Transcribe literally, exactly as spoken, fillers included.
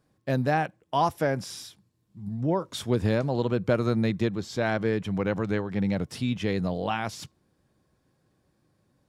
And that offense works with him a little bit better than they did with Savage and whatever they were getting out of T J in the last